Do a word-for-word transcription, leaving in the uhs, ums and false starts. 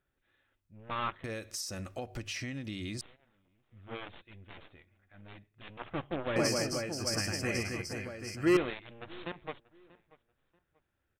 markets and opportunities versus investing. And they, they're not always, always, always the same thing. Really, in the simplest